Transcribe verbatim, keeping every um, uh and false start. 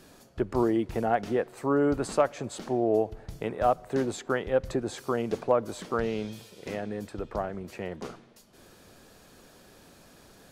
debris cannot get through the suction spool and up through the screen, up to the screen to plug the screen and into the priming chamber.